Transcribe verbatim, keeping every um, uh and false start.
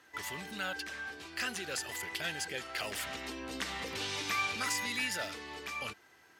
gefunden hat, kann sie das auch für kleines Geld kaufen. Mach's wie Lisa und